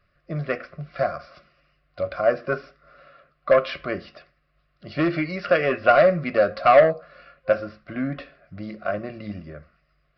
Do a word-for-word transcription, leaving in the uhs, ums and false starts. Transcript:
im sechsten Vers. Dort heißt es, Gott spricht: Ich will für Israel sein wie der Tau, dass es blüht wie eine Lilie.